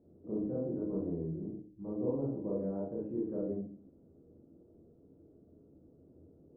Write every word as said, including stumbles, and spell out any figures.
Concerto giapponesi, Madonna fu pagata circa venti